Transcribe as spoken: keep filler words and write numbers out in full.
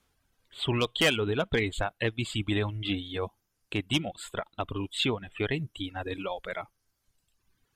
Sull'occhiello della presa è visibile un giglio, che dimostra la produzione fiorentina dell'opera.